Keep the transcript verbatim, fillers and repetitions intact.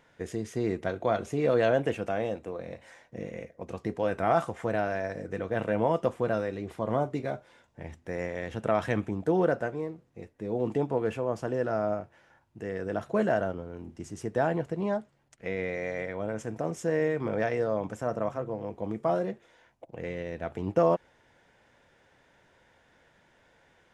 Sí, sí, sí, tal cual. Sí, obviamente yo también tuve eh, otros tipos de trabajo fuera de, de lo que es remoto, fuera de la informática. Este, yo trabajé en pintura también. Este, hubo un tiempo que yo cuando salí de la, de, de la escuela, eran diecisiete años tenía. Eh, bueno, en ese entonces me había ido a empezar a trabajar con, con mi padre. Eh, era pintor.